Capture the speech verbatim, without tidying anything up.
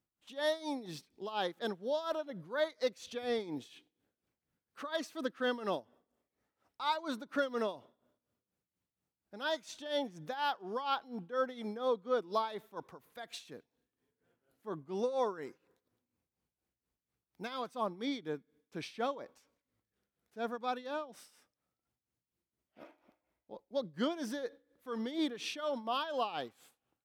changed life. And what a great exchange. Christ for the criminal. I was the criminal. And I exchanged that rotten, dirty, no good life for perfection, for glory. Now it's on me to, to show it to everybody else. What, what good is it for me to show my life